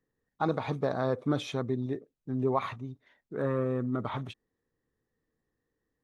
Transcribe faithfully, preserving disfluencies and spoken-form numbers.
انا بحب اتمشى بال... لوحدي. آه، ما بحبش